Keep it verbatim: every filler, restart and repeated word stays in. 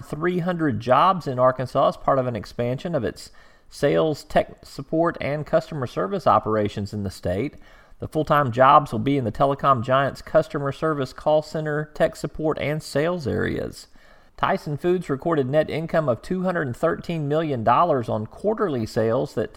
three hundred jobs in Arkansas as part of an expansion of its sales, tech support, and customer service operations in the state. The full-time jobs will be in the telecom giant's customer service, call center, tech support, and sales areas. Tyson Foods recorded net income of two hundred thirteen million dollars on quarterly sales that